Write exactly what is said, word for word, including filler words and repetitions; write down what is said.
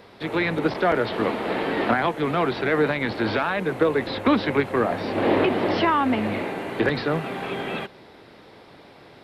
into the Stardust Room. And I hope you'll notice that everything is designed and built exclusively for us. It's charming. You think so?